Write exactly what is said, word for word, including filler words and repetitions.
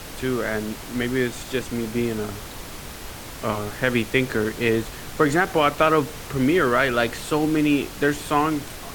too, and maybe it's just me being a, a heavy thinker, is, for example, I thought of Premier, right? Like, so many, there's songs